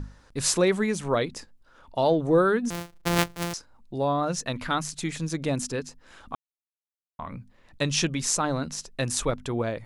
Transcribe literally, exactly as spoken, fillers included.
If slavery is right, all words, laws, and constitutions against it are wrong and should be silenced and swept away.